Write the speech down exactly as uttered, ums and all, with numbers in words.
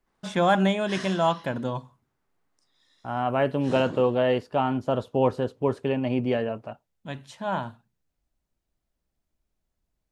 Sure नहीं हो लेकिन लॉक कर दो। हाँ भाई, तुम गलत हो गए। इसका आंसर स्पोर्ट्स है, स्पोर्ट्स के लिए नहीं दिया जाता। अच्छा।